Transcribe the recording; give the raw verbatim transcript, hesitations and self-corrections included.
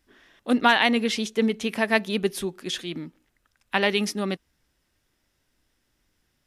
und mal eine Geschichte mit T K K G-Bezug geschrieben. Allerdings nur mit